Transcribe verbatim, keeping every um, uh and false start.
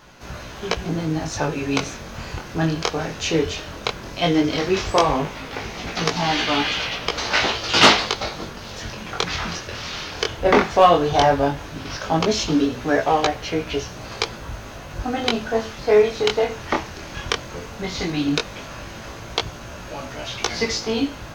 And then that's how we raise money for our church. And then every fall we have uh, every fall we have a it's called mission meeting where all our churches. How many presbyteries is there? Mission meeting. One presbytery. Sixteen.